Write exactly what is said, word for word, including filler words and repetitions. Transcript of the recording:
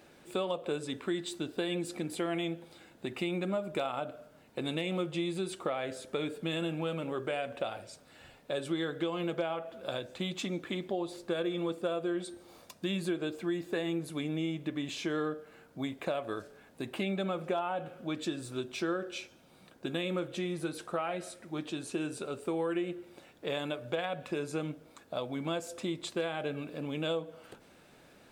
Philip as he preached the things concerning the kingdom of God. In the name of Jesus Christ, both men and women were baptized. As we are going about uh, teaching people, studying with others, these are the three things we need to be sure we cover. The kingdom of God, which is the church, the name of Jesus Christ, which is his authority, and baptism. Uh, we must teach that, and, and we know